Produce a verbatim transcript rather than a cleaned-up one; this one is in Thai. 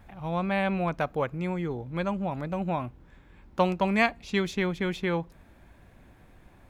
เพราะว่าแม่มัวแต่ปวดนิ้วอยู่ไม่ต้องห่วงไม่ต้องห่วงตรงตรงเนี้ยชิวชิวชิวชิว